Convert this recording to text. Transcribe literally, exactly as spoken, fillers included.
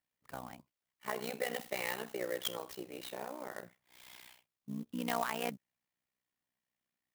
going. Had you been a fan of the original T V show, or? You know, I had